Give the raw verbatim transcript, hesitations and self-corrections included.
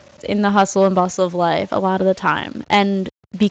in the hustle and bustle of life a lot of the time. And